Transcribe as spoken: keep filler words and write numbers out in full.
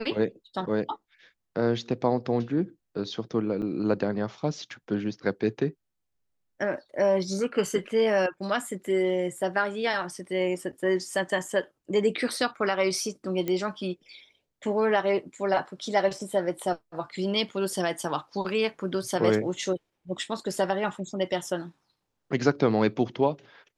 Oui, Oui, tu oui. t'entends? Euh, je t'ai pas entendu, euh, surtout la, la dernière phrase, si tu peux juste répéter. Euh, euh, je disais que c'était, euh, pour moi, c'était, ça variait, hein, c'était, c'était- ça- ça- ça- il y a des curseurs pour la réussite. Donc, il y a des gens qui, pour eux, la, ré- pour la, pour qui la réussite, ça va être savoir cuisiner, pour d'autres, ça va être savoir courir, pour d'autres, ça va être Oui, autre chose. Donc, je pense que ça varie en fonction des personnes. exactement. Et pour toi?